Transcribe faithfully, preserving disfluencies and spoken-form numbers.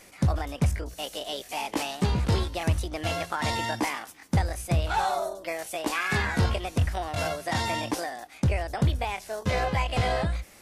All my niggas Scoop, aka Fat Man. We guaranteed to make the party people bounce. Fellas say ho, girls say ah. Looking at the cornrows up in the club. Girl, don't be bashful, girl, back it up.